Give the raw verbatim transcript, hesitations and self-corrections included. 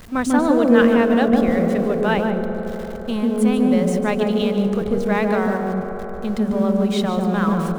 Marcella would not have it up here if it would bite. And saying this, Raggedy Andy put his rag arm into the lovely shell's mouth.